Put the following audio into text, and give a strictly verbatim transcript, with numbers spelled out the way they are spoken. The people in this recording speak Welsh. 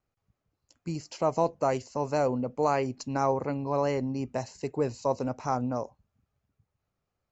Bydd trafodaeth o fewn y blaid nawr yn ngweleni beth ddigwyddodd yn y panel.